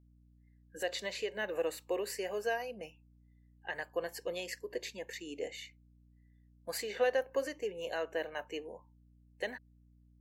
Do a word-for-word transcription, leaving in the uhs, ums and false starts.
Začneš jednat v rozporu s jeho zájmy a nakonec o něj skutečně přijdeš. Musíš hledat pozitivní alternativu. Ten